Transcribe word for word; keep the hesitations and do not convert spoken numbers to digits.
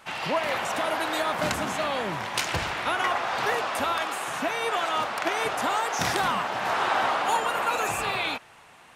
Graves got it in the offensive zone. And a big-time save on a big-time shot.